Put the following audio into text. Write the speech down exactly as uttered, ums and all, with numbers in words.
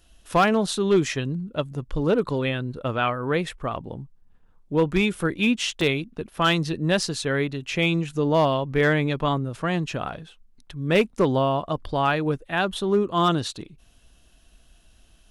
final solution of the political end of our race problem will be for each state that finds it necessary to change the law bearing upon the franchise to make the law apply with absolute honesty